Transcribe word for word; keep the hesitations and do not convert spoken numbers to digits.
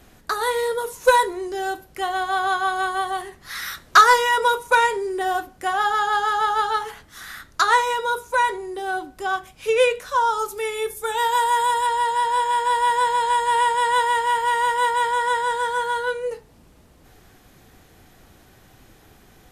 I am a friend of God. I am a friend of God. I am a friend of God. He calls me friend.